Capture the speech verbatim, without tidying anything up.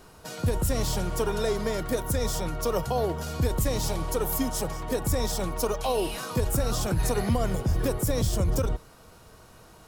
Pay attention to the layman, pay attention to the whole, pay attention to the future, pay attention to the old, pay attention to the money, pay attention to the